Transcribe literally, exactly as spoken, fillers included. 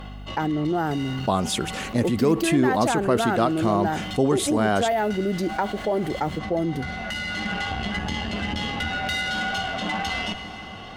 answers. And if you go to answer privacy dot com forward slash